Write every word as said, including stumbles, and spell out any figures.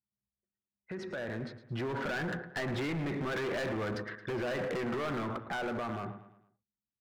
His parents, Joe Frank and Jane McMurray Edwards, reside in Roanoke, Alabama.